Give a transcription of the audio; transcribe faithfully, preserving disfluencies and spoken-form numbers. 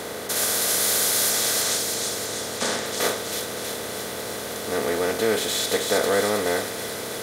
And what you want to do is just stick that right on there.